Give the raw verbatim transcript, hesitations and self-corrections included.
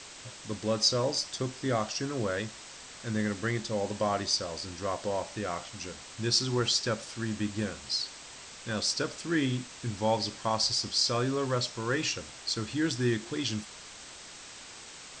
the blood cells took the oxygen away, and they're going to bring it to all the body cells and drop off the oxygen. This is where step three begins. Now, step three involves a process of cellular respiration. So here's the equation.